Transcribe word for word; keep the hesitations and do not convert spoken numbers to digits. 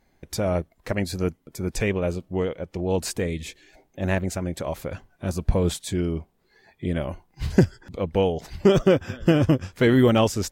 uh, coming to the to the table, as it were, at the world stage and having something to offer, as opposed to, you know, a bowl for everyone else's